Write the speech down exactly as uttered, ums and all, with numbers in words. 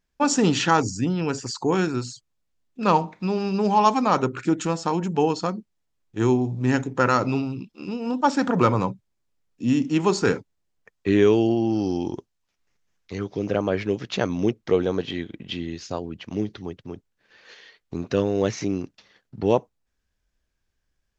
Então, assim, chazinho, essas coisas, não, não, não rolava nada, porque eu tinha uma saúde boa, sabe? Eu me recuperar, não, não, não passei problema, não. E, e você? Eu, eu quando era mais novo tinha muito problema de, de saúde, muito, muito, muito. Então, assim, boa